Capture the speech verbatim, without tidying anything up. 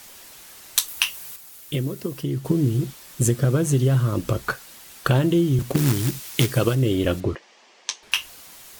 Emotoka ikumi zikaba ziri aha mpaka kandi ey'ikumi ekaba neiragura.